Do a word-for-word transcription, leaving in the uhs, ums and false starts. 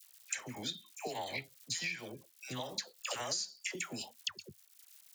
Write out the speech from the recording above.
Toulouse, Orange, Dijon, Nantes, Reims et Tours.